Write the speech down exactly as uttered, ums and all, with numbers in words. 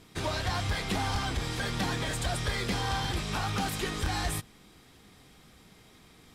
What I've become, the nightmare's just begun. I must confess.